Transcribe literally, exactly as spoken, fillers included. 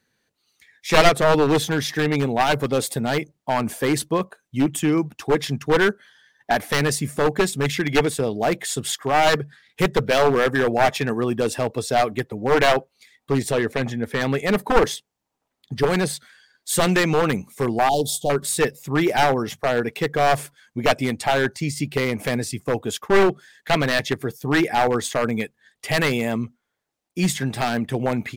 Shout out to all the listeners streaming in live with us tonight on Facebook, YouTube, Twitch, and Twitter at Fantasy Focus. Make sure to give us a like, subscribe, hit the bell wherever you're watching. It really does help us out. Get the word out. Please tell your friends and your family. And, of course, join us Sunday morning for live start sit three hours prior to kickoff. We got the entire T C K and Fantasy Focus crew coming at you for three hours starting at ten a.m. Eastern time to one p.m.